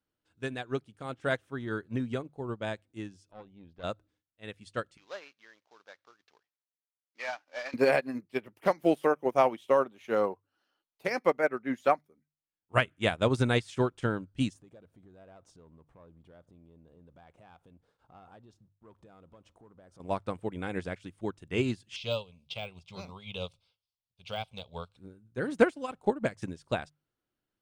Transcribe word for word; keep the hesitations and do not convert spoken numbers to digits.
then that rookie contract for your new young quarterback is all used up. And if you start too late, you're in quarterback purgatory. Yeah, and to, and to come full circle with how we started the show, Tampa better do something. Right, yeah, that was a nice short-term piece. They got to figure that out still, and they'll probably be drafting in, in the back half. And uh, I just broke down a bunch of quarterbacks on Locked On forty-niners actually for today's show and chatted with Jordan Reed of the Draft Network. There's there's a lot of quarterbacks in this class.